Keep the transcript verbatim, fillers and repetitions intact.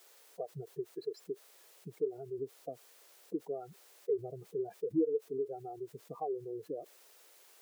partner-tyyppisesti, niin kyllähän niin, että kukaan ei varmasti lähteä hirveästi lisäämään niin, että hallinnollisia